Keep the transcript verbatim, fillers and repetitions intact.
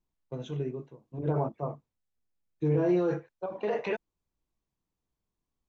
Con eso le digo todo. No hubiera aguantado. Si hubiera ido, de- no, creo, creo